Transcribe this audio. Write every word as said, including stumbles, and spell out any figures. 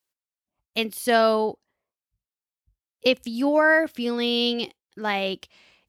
And so if you're feeling like